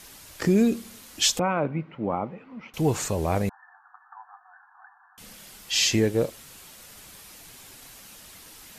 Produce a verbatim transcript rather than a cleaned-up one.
que está habituado, eu não estou a falar em... Chega